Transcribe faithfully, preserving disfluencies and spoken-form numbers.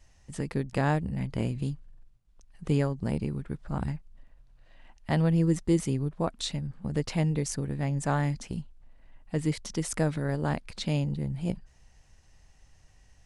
"It's a good gardener, Davy," the old lady would reply, and when he was busy would watch him with a tender sort of anxiety, as if to discover a like change in him.